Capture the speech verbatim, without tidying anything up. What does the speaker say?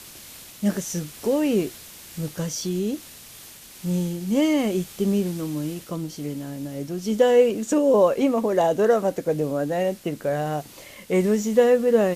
なんかすっごい昔にね、行ってみるのもいいかもしれないな。江戸時代、そう、今ほらドラマとかでも話題になってるから、江戸時代ぐらい